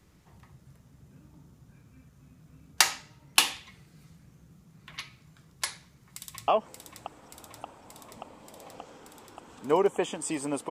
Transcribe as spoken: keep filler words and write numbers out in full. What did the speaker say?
No deficiencies in this boat.